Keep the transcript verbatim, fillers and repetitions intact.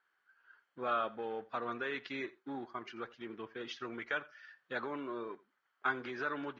و با پرونده‌ای که او همچون وکیل مدافع اشتراک میکرد یگان انگیزه رو ما